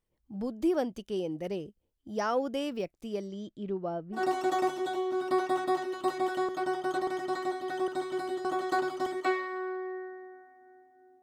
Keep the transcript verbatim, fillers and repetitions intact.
ಬುದ್ಧಿವಂತಿಕೆಯೆಂದರೆ ಯಾವುದೇ ವ್ಯಕ್ತಿಯಲ್ಲಿ ಇರುವ